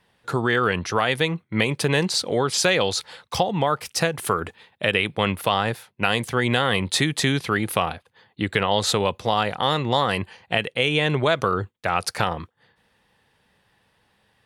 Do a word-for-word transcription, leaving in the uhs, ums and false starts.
Career in driving, maintenance, or sales, call Mark Tedford at eight one five, nine three nine, two two three five. You can also apply online at a n weber dot com.